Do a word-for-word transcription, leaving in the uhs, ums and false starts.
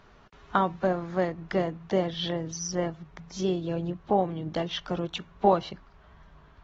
А, Б, В, Г, Д, Ж, З, где, я не помню. Дальше, короче, пофиг.